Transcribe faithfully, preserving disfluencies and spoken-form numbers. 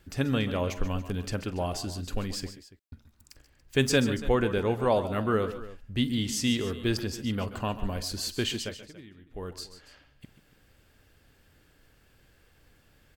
ten million dollars per month in attempted losses in twenty sixteen. FinCEN reported that overall the number of B E C or business email compromise suspicious activity reports